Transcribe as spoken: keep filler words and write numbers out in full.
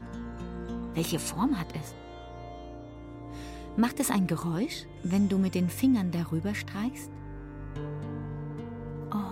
Welche Form hat es? Macht es ein Geräusch, wenn du mit den Fingern darüber streichst?